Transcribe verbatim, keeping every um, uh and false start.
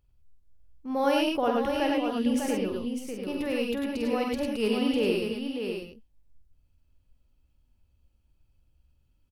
মই এই কলটো কালি কিনিছিলোঁ, কিন্তু এইটো ইতিমধ্যে গেলিলেই।